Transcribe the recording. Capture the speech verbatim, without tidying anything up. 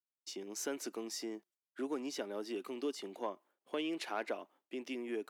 行三次更新。如果你想了解更多情况，欢迎查找并订阅